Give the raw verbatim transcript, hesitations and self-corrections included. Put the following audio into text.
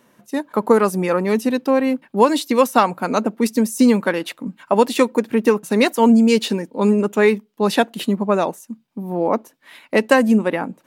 какой размер у него территории. Вот, значит, его самка, она, допустим, с синим колечком. А вот еще какой-то прилетел самец, он не меченый, он на твоей площадке еще не попадался. Вот. Это один вариант.